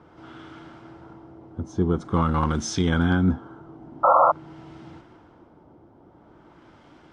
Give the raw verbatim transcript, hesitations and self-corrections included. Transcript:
Let's see what's going on in C N N.